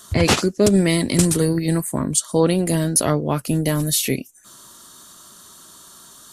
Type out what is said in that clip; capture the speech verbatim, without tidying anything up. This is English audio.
A group of men in blue uniforms holding guns are walking down the street.